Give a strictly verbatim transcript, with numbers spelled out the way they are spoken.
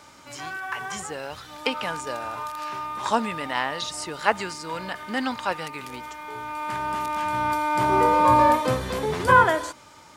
à dix heures et quinze heures. Remue Ménage sur Radio Zone quatre-vingt-treize virgule huit.